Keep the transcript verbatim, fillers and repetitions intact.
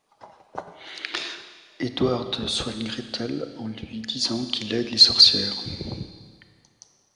Edward soigne Gretel en lui disant qu'il aide les sorcières.